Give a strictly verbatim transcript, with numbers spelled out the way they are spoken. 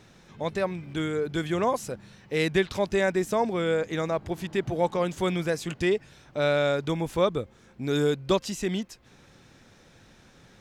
en termes de, de violence. Et dès le trente et un décembre, euh, il en a profité pour encore une fois nous insulter, euh, d'homophobes, d'antisémites.